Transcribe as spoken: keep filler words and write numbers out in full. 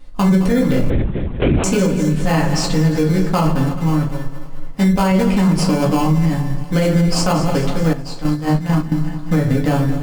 On the third day, he sealed them fast in a goodly coffin of marble, and by the counsel of all men laid them softly to rest on that mountain where they died.